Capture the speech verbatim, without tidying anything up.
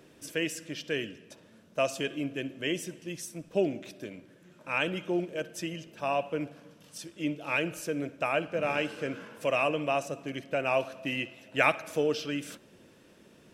festgestellt, dass wir in den wesentlichsten Punkten Einigung erzielt haben in einzelnen Teilbereichen, vor allem was natürlich dann auch die Jagdvorschrift